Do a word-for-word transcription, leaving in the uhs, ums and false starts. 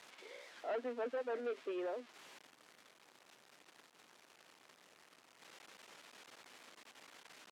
O si fuese permitido.